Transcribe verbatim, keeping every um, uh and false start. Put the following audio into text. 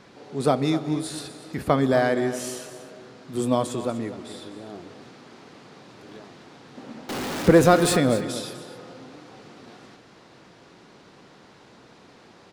os amigos e familiares dos nossos amigos. Prezados senhores,